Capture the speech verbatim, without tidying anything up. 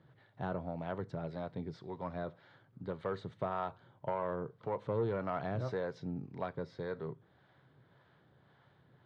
out-of-home advertising. I think it's we're going to have diversify our portfolio and our assets, yep. and like I said,